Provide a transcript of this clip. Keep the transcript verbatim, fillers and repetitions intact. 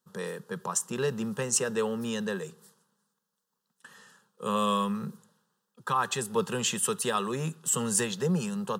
pe, pe pastile din pensia de o mie de lei. Ca acest bătrân și soția lui sunt zeci de mii în toată